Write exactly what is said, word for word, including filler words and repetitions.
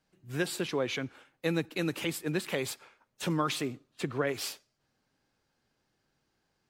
this situation, in the in the case in this case, to mercy, to grace.